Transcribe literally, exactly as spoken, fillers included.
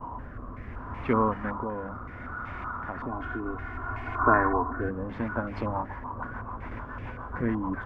就能够好像是在我的人生当中可以